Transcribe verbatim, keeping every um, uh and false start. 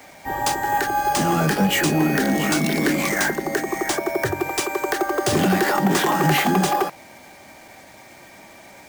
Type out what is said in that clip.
Now I bet you're wondering what I'm doing here. Did I come to punish you?